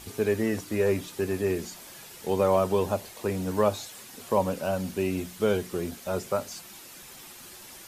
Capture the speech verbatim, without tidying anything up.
that it is the age that it is, although I will have to clean the rust from it and the verdigris, as that's